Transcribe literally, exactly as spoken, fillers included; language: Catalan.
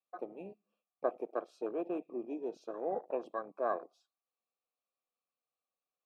camí perquè persevere i prodí de saó els bancals.